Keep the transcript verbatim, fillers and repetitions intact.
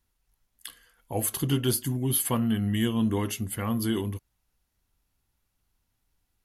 Auftritte des Duos fanden in mehreren deutschen Fernseh- und